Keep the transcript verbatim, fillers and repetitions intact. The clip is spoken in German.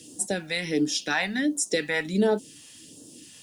Wilhelm Steinitz, der Berliner